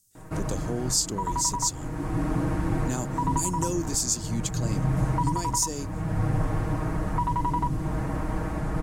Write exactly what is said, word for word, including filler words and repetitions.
that the whole story sits on. Now, I know this is a huge claim. You might say,